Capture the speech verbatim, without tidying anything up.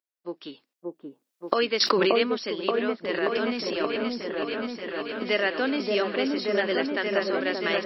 Buki. Hoy descubriremos el libro de ratones y hombres. De ratones y hombres es una de las tantas obras maestras